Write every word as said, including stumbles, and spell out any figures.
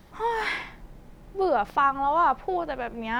เบื่อฟังแล้วอ่ะพูดแต่แบบเนี้ย